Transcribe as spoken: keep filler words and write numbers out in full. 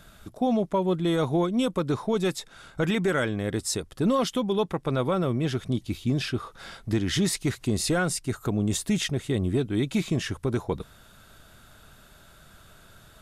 Кому, паводле яго, не падыходзяць ліберальныя рэцэпты. Ну, а што было прапанавана ў межах нейкіх іншых дырыжысцкіх, кенсіянскіх, камуністычных, я не ведаю, якіх іншых падыходаў?